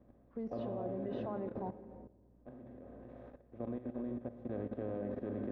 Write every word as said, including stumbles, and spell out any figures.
Oui, sur euh, le méchant à l'écran. J'en ai, j'en ai une facile avec, euh, avec, avec